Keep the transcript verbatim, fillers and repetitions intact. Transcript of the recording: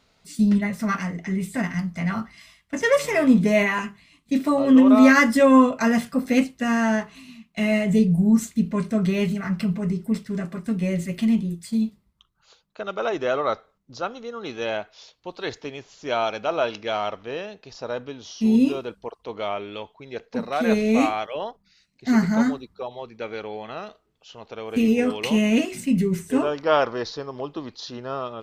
simile, insomma, al, al ristorante, no? Potrebbe essere un'idea, tipo un, un Allora, viaggio alla scoperta eh, dei gusti portoghesi, ma anche un po' di cultura portoghese, che ne dici? che è una bella idea. Allora, già mi viene un'idea. Potreste iniziare dall'Algarve, che sarebbe il sud Sì, del Portogallo, quindi ok, atterrare a Faro, che siete ah, comodi comodi da Verona, sono tre ore di sì, volo. ok, sì, E giusto. l'Algarve, essendo molto vicina